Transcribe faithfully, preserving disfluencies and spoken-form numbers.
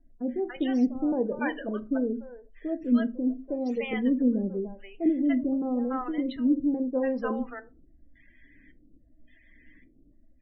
I just saw inside that looked like hers, slipping and some sand at the moving levee, and it went down into his weekend over.